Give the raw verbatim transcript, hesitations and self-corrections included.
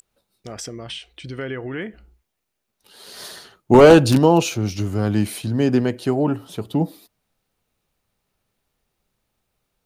Ah, ça marche. Tu devais aller rouler? Ouais, dimanche, je devais aller filmer des mecs qui roulent, surtout.